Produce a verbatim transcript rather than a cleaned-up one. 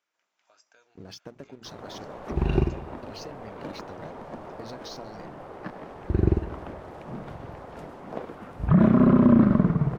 L'estat de conservació del formatge, recentment restaurat, és excel·lent.